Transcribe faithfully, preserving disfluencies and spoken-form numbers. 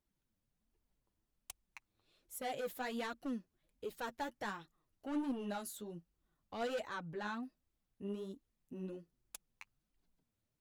Se efa yakun efa tata kuni nansu oye abla ni nu.